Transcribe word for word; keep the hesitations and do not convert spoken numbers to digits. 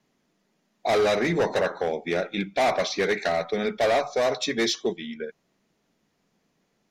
All'arrivo a Cracovia il papa si è recato nel palazzo arcivescovile.